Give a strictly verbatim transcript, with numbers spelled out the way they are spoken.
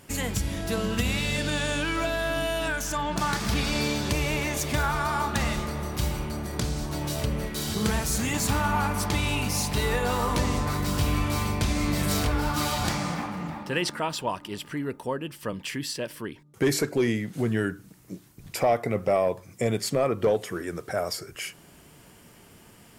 Deliverers, oh my King is coming. Restless hearts be still. Today's crosswalk is pre-recorded from Truth Set Free. Basically, when you're talking about, and it's not adultery in the passage,